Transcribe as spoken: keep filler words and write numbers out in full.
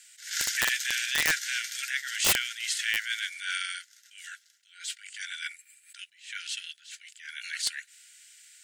And uh, they have uh, one heck of a show in East Haven and uh, over last weekend, and then there'll be shows all this weekend and next week.